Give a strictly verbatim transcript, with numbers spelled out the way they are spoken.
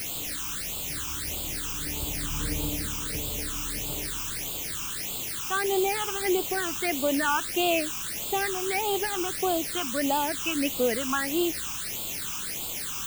निकुल से बुला के सन ने निकुल से बुला के निकुर माही